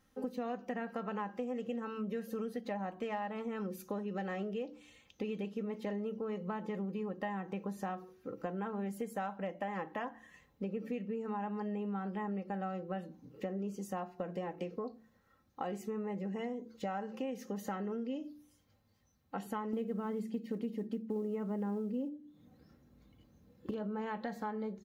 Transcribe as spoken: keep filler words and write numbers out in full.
कुछ और तरह का बनाते हैं, लेकिन हम जो शुरू से चढ़ाते आ रहे हैं हम उसको ही बनाएंगे। तो ये देखिए, मैं चलनी को एक बार जरूरी होता है आटे को साफ करना। वैसे साफ रहता है आटा, लेकिन फिर भी हमारा मन नहीं मान रहा है। हमने कहा एक बार चलनी से साफ कर दे आटे को। और इसमें मैं जो है चाल के इसको सानूंगी और सानने के बाद इसकी छोटी छोटी पूड़ियाँ बनाऊंगी। ये अब मैं आटा सानने